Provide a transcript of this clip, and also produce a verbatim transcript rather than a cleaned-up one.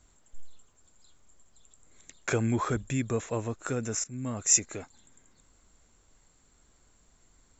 кому хабибов авокадос максика